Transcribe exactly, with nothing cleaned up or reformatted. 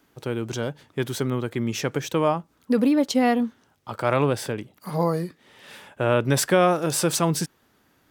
A to je dobře. Je tu se mnou taky Míša Peštová. Dobrý večer. A Karel Veselý. Ahoj. Dneska se v Soundsystem